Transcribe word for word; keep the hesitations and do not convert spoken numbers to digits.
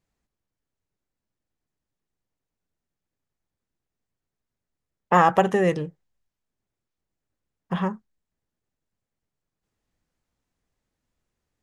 Ah, aparte del... Ajá.